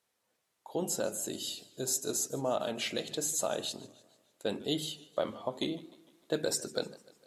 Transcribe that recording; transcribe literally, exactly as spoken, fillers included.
Grundsätzlich ist es immer ein schlechtes Zeichen, wenn ich beim Hockey der Beste bin.